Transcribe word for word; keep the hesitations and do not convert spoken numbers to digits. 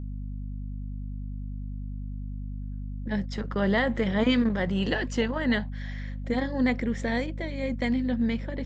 Los chocolates ahí en Bariloche, bueno, te das una cruzadita y ahí tenés los mejores